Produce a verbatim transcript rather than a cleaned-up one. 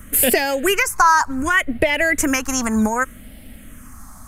So we just thought, what better to make it even more